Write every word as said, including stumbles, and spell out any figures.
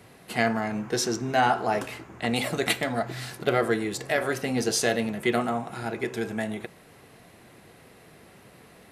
camera, and this is not like any other camera that I've ever used. Everything is a setting, and if you don't know how to get through the menu,